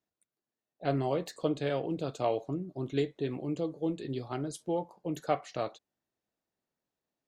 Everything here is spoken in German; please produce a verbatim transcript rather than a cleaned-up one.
Erneut konnte er untertauchen und lebte im Untergrund in Johannesburg und Kapstadt.